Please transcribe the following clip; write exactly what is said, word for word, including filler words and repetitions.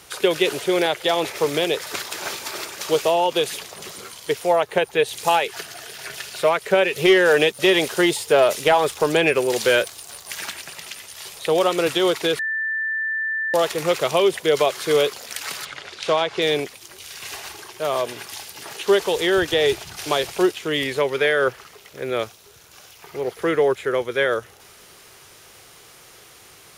Still getting two and a half gallons per minute with all this before I cut this pipe. So I cut it here and it did increase the gallons per minute a little bit. So what I'm going to do with this, where I can hook a hose bib up to it so I can um, trickle irrigate my fruit trees over there in the little fruit orchard over there.